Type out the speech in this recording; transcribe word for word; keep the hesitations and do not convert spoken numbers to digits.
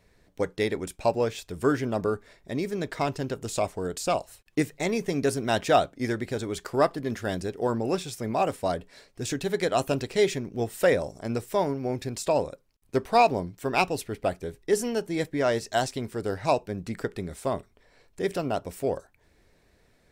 what date it was published, the version number, and even the content of the software itself. If anything doesn't match up, either because it was corrupted in transit or maliciously modified, the certificate authentication will fail and the phone won't install it. The problem, from Apple's perspective, isn't that the F B I is asking for their help in decrypting a phone. They've done that before.